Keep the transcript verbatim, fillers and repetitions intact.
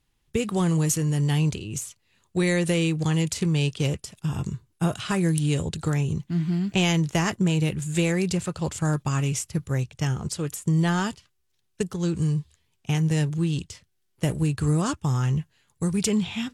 big one was in the nineties, where they wanted to make it um, a higher yield grain. Mm-hmm. And that made it very difficult for our bodies to break down. So it's not the gluten and the wheat that we grew up on, where we didn't have